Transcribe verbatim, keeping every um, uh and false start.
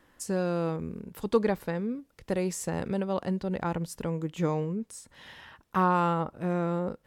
s fotografem, který se jmenoval Anthony Armstrong Jones a uh,